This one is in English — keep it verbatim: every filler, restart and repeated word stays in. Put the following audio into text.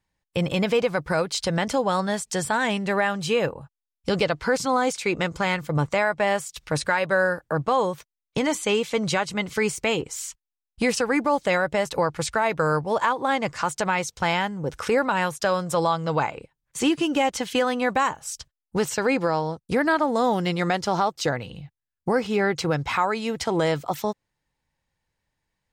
an innovative approach to mental wellness designed around you. You'll get a personalized treatment plan from a therapist, prescriber, or both in a safe and judgment-free space. Your Cerebral therapist or prescriber will outline a customized plan with clear milestones along the way, so you can get to feeling your best. With Cerebral, you're not alone in your mental health journey. We're here to empower you to live a full